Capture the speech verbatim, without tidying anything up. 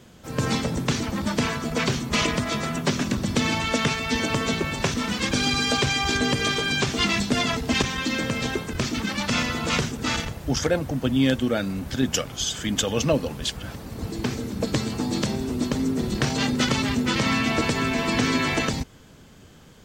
Us farem companyia durant tretze hores, fins a les nou del vespre.